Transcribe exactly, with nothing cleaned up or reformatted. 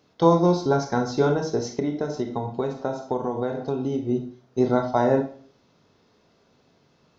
Todas las canciones escritas y compuestas por Roberto Livi y Rafael